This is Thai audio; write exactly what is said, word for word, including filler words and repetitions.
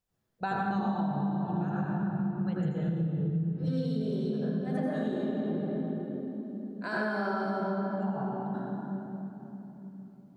บางบ่อมีปะเหมือนจะมีมีน่าจะมีเอ่อ